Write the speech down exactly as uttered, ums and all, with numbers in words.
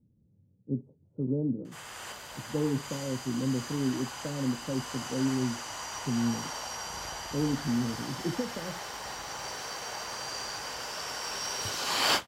It's surrender. It's daily solitude. Number three, it's found in the place of daily community. Daily community. It's just us